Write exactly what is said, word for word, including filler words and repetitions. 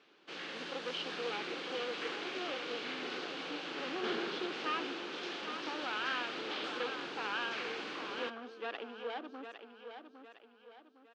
ir pro vestibular, porque eu extremamente, sabe, falado, preocupado, e eu não era, e eu era, e eu era,